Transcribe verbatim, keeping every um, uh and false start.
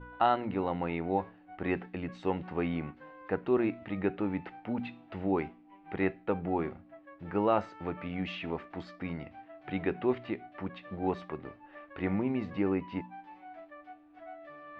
ангела моего пред лицом Твоим, который приготовит путь Твой пред Тобою, глас вопиющего в пустыне. Приготовьте путь Господу, прямыми сделайте